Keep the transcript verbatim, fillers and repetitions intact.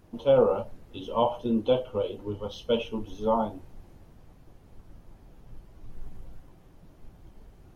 Terra is often decorated with a special design.